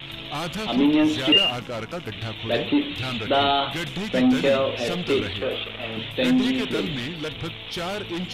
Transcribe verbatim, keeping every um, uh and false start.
आधा फुट ज्यादा आकार का गड्ढा खोदें। ध्यान रखें गड्ढे की तल समतल रहे। गड्ढे के तल में लगभग चार इंच